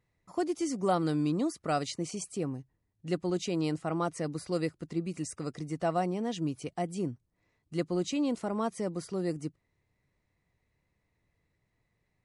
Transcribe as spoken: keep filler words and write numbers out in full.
Находитесь в главном меню справочной системы. Для получения информации об условиях потребительского кредитования нажмите один. Для получения информации об условиях депозита